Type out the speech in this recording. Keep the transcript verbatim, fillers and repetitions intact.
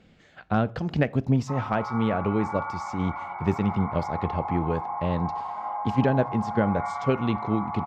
Uh, come connect with me, say hi to me. I'd always love to see if there's anything else I could help you with. And if you don't have Instagram, that's totally cool. You could